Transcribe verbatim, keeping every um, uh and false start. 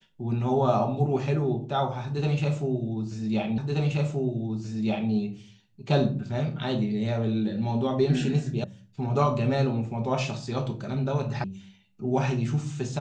وان هو اموره حلو وبتاع، وحد تاني شايفه ز- يعني حد تاني شايفه ز- يعني كلب، فاهم؟ عادي، هي الموضوع بيمشي نسبي في موضوع الجمال وفي موضوع الشخصيات والكلام دوت. دي حاجة. واحد يشوف في